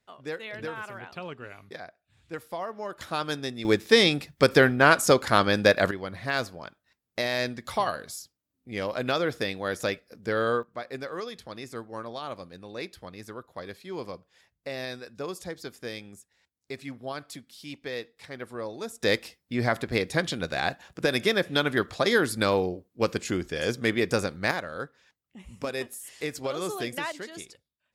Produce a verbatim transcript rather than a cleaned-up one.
they're, they are they're, not around. The Telegram. Yeah. They're far more common than you would think, but they're not so common that everyone has one. And cars, you know, another thing where it's like there, in the early twenties, there weren't a lot of them. In the late twenties, there were quite a few of them. And those types of things, if you want to keep it kind of realistic, you have to pay attention to that. But then again, if none of your players know what the truth is, maybe it doesn't matter. But it's it's one of those things like that's tricky. Just,